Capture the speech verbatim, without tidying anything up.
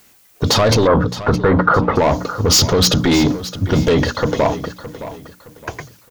The title of The Big Kerplop was supposed to be The Big Kerplop.